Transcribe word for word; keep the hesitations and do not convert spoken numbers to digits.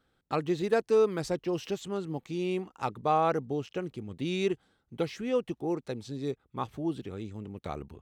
Al Jazeera تہٕ Massachusetts منٛز مُقیم اخبار بوسٹن کہِ مُدیٖر، دۄشوٕیو تہِ کوٚر تٔمۍ سٕنٛزِ محفوٗظ رِہٲیی ہُنٛد مُطالبہٕ۔